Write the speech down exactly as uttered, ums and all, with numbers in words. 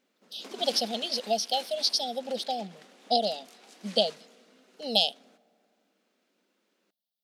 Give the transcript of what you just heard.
Τίποτα, εξαφανίζει. Βασικά δεν θέλω να σε ξαναδώ μπροστά μου. Ωραία. Dead. Ναι.